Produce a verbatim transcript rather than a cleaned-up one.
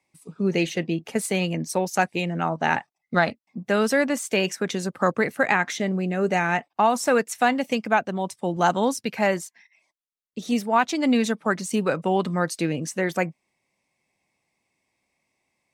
who they should be kissing and soul sucking and all that. Right. Those are the stakes, which is appropriate for action. We know that. Also, it's fun to think about the multiple levels because he's watching the news report to see what Voldemort's doing. So there's like